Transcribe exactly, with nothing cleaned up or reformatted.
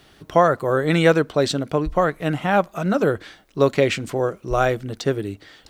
park or any other place in a public park and have another location for live nativity.